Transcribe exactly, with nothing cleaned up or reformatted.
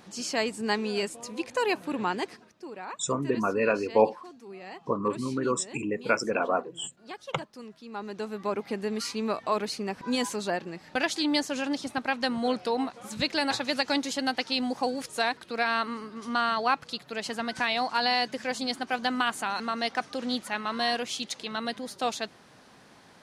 Dzisiaj z nami jest Wiktoria Furmanek, która Son de madera de boj, con los números y letras grabados. Jakie gatunki mamy do wyboru, kiedy myślimy o roślinach mięsożernych? Roślin mięsożernych jest naprawdę multum. Zwykle nasza wiedza kończy się na takiej muchołówce, która ma łapki, które się zamykają, ale tych roślin jest naprawdę masa. Mamy kapturnice, mamy rosiczki, mamy tłustosze.